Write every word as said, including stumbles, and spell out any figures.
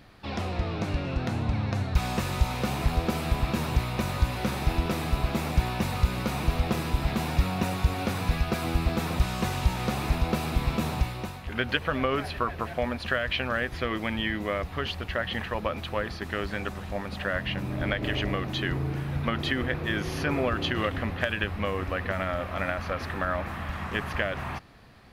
The different modes for performance traction, right? So when you uh, push the traction control button twice, it goes into performance traction, and that gives you mode two. Mode two is similar to a competitive mode, like on, a, on an S S Camaro. It's got